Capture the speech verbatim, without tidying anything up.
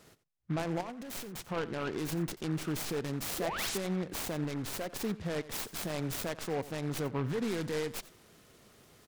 My long-distance partner isn't interested in sexting, sending sexy pics, saying sexual things over video dates,